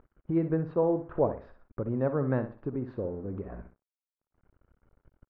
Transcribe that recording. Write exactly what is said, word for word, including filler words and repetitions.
He had been sold twice, but he never meant to be sold again.